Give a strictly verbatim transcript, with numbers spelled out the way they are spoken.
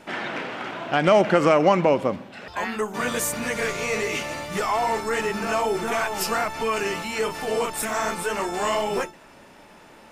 I know because I won both of them. I'm the realest nigga in it. You already know. Got Trap of the Year four times in a row.